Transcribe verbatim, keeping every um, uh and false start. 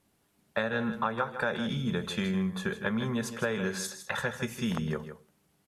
Add an Ayaka Iida tune to Aminia's playlist Ejercicio